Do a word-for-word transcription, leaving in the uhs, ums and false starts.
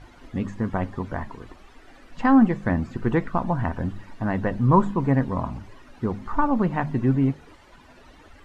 makes their bike go backward. Challenge your friends to predict what will happen, and I bet most will get it wrong. You'll probably have to do the